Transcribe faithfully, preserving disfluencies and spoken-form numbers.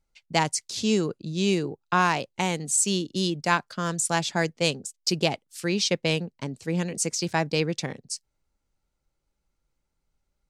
That's Q-U-I-N-C-E dot com slash hard things to get free shipping and three hundred sixty-five day returns.